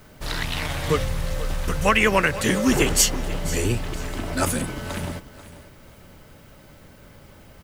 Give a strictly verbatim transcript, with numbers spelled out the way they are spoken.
But, but what do you want to do with it? Me? Nothing.